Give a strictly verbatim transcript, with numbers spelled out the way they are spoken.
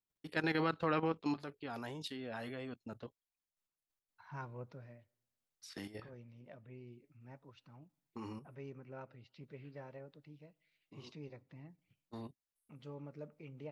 ये करने के बाद थोड़ा बहुत तो मतलब कि आना ही चाहिए, आएगा ही उतना तो। हाँ वो तो है. सही है। कोई नहीं, अभी मैं पूछता हूँ. हम्म। अभी मतलब आप हिस्ट्री पे ही जा रहे हो तो ठीक है, हम्म। हिस्ट्री रखते हैं. हम्म। जो मतलब इंडिया